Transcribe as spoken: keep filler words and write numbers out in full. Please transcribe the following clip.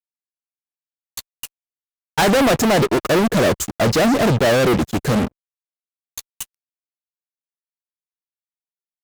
Adama tana da ƙoƙarin karatu a Jami'ar Bayero da ke Kano.